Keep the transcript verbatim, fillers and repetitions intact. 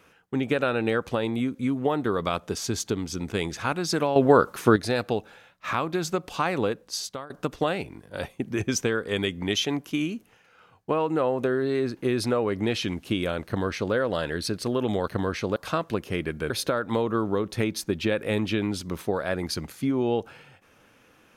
When you get on an airplane, you, you wonder about the systems and things. How does it all work? For example, how does the pilot start the plane? Uh, is there an ignition key? Well, no, there is, is no ignition key on commercial airliners. It's a little more commercially complicated. The start motor rotates the jet engines before adding some fuel.